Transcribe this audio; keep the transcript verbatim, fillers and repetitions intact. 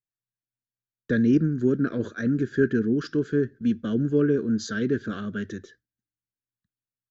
Daneben wurden auch eingeführte Rohstoffe wie Baumwolle und Seide verarbeitet.